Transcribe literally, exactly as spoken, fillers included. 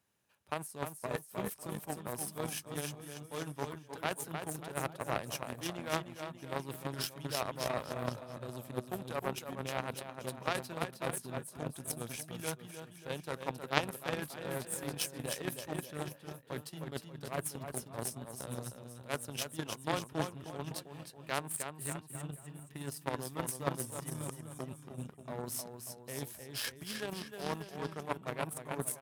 Pansdorf bei fünfzehn Punkten aus zwölf Spielen, Oldenburg dreizehn Punkte, hat aber ein Spiel weniger, genauso viele Spieler, aber äh, genauso viele Punkte, aber ein Spiel mehr hat John Breite, dreizehn Punkte, zwölf Spiele. Dahinter kommt Rheinfeld, äh, zehn Spiele, elf Punkte, Eutin mit dreizehn Punkten aus äh, dreizehn Spielen und neun Punkten und ganz hinten P S V Neumünster mit sieben Punkten aus elf Spielen. Und wir können noch mal ganz kurz